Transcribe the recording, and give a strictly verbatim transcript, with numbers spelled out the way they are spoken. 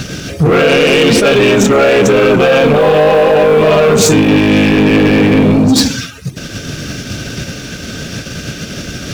Praise that is greater than all our sins.